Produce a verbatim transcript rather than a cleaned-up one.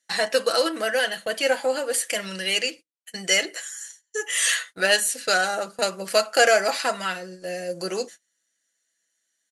هتبقى أول مرّة أنا أخواتي راحوها بس كان من غيري أندال بس ف فبافكّر أروحها مع الجروب.